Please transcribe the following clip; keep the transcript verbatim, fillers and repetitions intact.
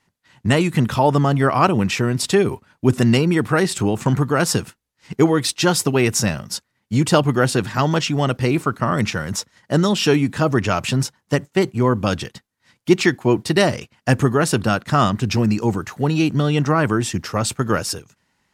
Now you can call them on your auto insurance too with the Name Your Price tool from Progressive. It works just the way it sounds. You tell Progressive how much you want to pay for car insurance, and they'll show you coverage options that fit your budget. Get your quote today at Progressive dot com to join the over twenty-eight million drivers who trust Progressive.